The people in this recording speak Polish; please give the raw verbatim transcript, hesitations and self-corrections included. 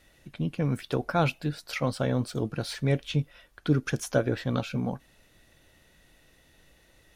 Piknikiem witał każdy wstrząsający obraz śmierci, który przedstawiał się naszym oczom.